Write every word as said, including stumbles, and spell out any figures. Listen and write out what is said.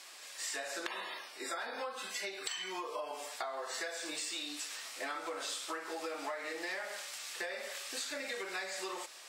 sesame is I'm going to take a few of our sesame seeds and I'm going to sprinkle them right in there. Okay? This is going to give a nice little